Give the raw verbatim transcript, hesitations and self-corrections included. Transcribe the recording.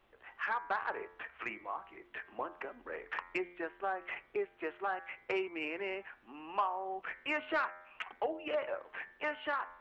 How about it? Flea market, Montgomery. It's just like, it's just like a mini mall. Earshot. Oh yeah, earshot.